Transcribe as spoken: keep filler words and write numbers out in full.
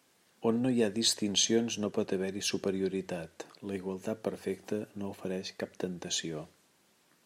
On no hi ha distincions no pot haver-hi superioritat; la igualtat perfecta no ofereix cap temptació.